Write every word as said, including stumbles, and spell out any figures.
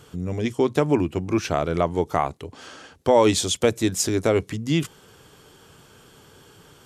Il nome di Conte ha voluto bruciare l'avvocato. Poi i sospetti del segretario P D